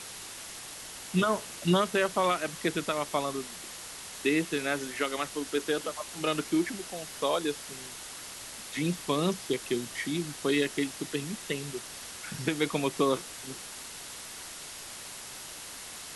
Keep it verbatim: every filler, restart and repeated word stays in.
Não, não, você ia falar, é porque você tava falando desse, né? Ele joga mais pelo P C. Eu tava lembrando que o último console, assim, de infância que eu tive foi aquele Super Nintendo. Você vê como eu tô.